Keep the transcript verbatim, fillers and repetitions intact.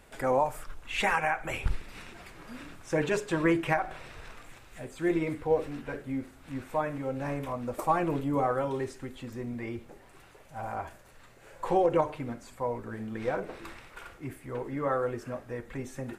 go off, shout at me. So just to recap, it's really important that you you find your name on the final U R L list, which is in the uh, core documents folder in Leo. If your U R L is not there, please send it